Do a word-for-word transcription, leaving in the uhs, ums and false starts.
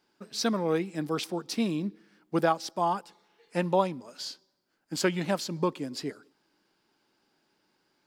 Similarly, in verse fourteen, without spot and blameless. And so you have some bookends here.